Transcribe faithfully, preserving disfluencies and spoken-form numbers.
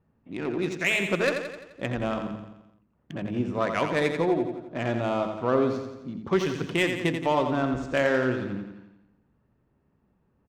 you know, we stand for this. And um, and he's like, okay, cool. And uh, throws, he pushes the kid. The kid falls down the stairs, and